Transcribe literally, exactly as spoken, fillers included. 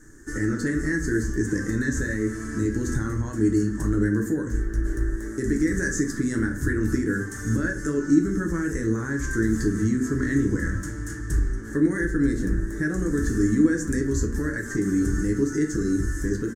Entertain Answers is the N S A Naples Town Hall meeting on November fourth. It begins at six p.m. at Freedom Theater, but they'll even provide a live stream to view from anywhere. For more information, head on over to the U S Naval Support Activity, Naples, Italy Facebook